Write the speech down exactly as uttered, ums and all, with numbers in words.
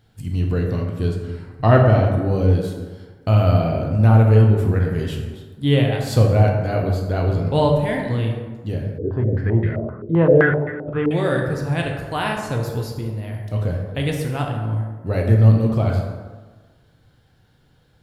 give me a break on, because our back was uh, not available for renovations. Yeah. So that that was that was. Well, apparently. Yeah. They're taking stage out. Yeah, they they were, because I had a class that was supposed to be in there. Okay. I guess they're not anymore. Right. There's no no class.